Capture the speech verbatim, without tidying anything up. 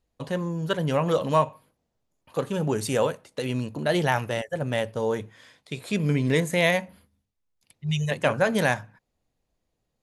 có thêm rất là nhiều năng lượng, đúng không? Còn khi mà buổi chiều ấy thì tại vì mình cũng đã đi làm về rất là mệt rồi, thì khi mà mình lên xe ấy, thì mình lại cảm giác như là